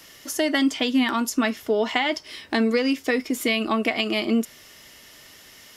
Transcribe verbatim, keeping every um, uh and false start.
Also then taking it onto my forehead and really focusing on getting it in